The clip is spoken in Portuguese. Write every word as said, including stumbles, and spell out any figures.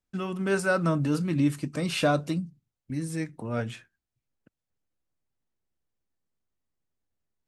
De novo do mestrado, não. Deus me livre, que tem chato, hein? Misericórdia.